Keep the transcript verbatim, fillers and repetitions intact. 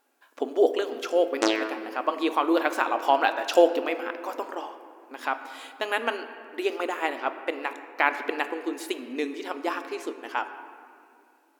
ผมบวกเรื่องของโชคไปหน่อยแล้วกันนะครับบางทีความรู้ทักษะเราพร้อมแหละแต่โชคยังไม่มาก็ต้องรอนะครับดังนั้นมันเลี่ยงไม่ได้นะครับเป็นนักการที่เป็นนักลงทุนสิ่งหนึ่งที่ทำยากที่สุดนะครับ